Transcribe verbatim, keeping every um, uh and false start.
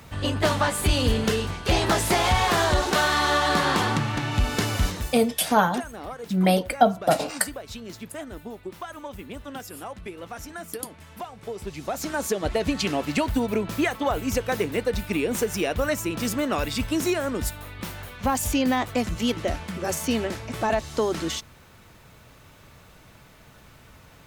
Então vacine quem você ama. In class, make a book. Baixinhas de Pernambuco para o Movimento Nacional pela Vacinação. Vá ao posto de vacinação até vinte e nove de outubro e atualize a caderneta de crianças e adolescentes menores de quinze anos. Vacina é vida. Vacina é para todos.